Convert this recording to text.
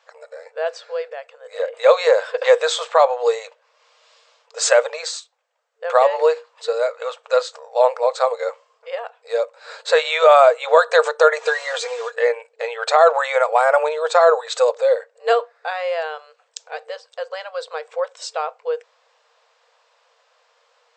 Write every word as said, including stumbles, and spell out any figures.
in the day. That's way back in the day. Yeah. Oh, yeah. Yeah, this was probably the seventies, okay. probably. So that it was that's a long, long time ago. Yeah. Yep. So you uh you worked there for thirty-three years and you and, and you retired. Were you in Atlanta when you retired, or were you still up there? No, I um I, this Atlanta was my fourth stop with